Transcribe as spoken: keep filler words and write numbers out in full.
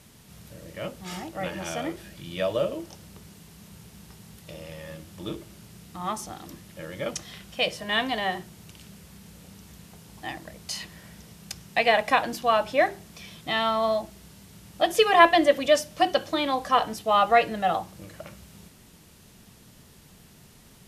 There we go. All right, right in the center. Yellow and blue. Awesome. There we go. Okay, so now I'm gonna, all right. I got a cotton swab here. Now, let's see what happens if we just put the plain old cotton swab right in the middle. Okay.